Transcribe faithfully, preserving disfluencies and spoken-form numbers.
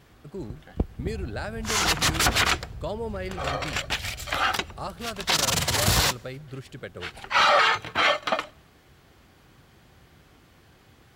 మీరు లావెండర్ మరియు కామోమైల్ వంటి ఆహ్లాదకర సువాసనలపై దృష్టి పెట్టవచ్చు.